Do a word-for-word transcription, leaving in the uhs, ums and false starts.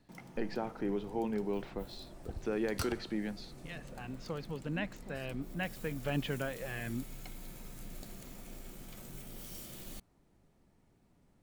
Exactly, it was a whole new world for us. But uh, yeah, good experience. Yes, and so I suppose the next um, next big venture that um,